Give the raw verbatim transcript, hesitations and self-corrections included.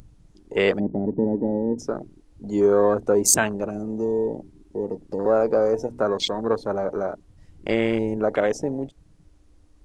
Eh, meterte la cabeza, yo estoy sangrando por toda la cabeza hasta los hombros, o sea, la, la- en la cabeza hay mucho